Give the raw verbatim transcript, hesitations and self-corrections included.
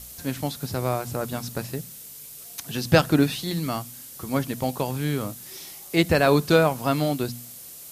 mais je pense que ça va, ça va bien se passer. J'espère que le film, que moi je n'ai pas encore vu, est à la hauteur vraiment de